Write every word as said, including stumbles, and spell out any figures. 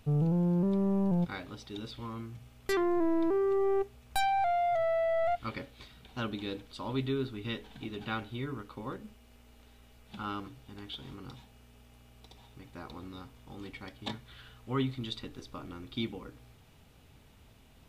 Alright, let's do this one. Okay, that'll be good. So all we do is we hit either down here, record, um, and actually I'm gonna make that one the only track here, or you can just hit this button on the keyboard.